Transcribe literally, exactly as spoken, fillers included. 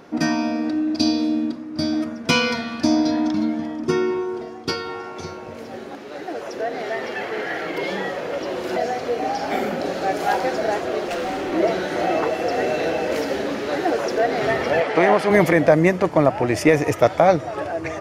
Tuvimos un enfrentamiento con la policía estatal